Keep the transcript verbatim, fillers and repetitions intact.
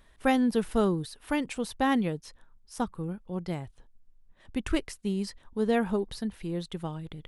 friends or foes, French or Spaniards, succour or death. Betwixt these were their hopes and fears divided.